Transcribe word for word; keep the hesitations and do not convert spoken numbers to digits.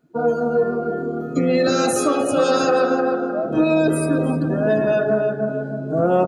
Puis la senteur de son cœur.